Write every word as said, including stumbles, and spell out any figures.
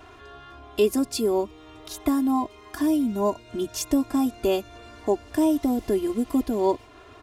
蝦夷地を北の海の道と書いて北海道と呼ぶことを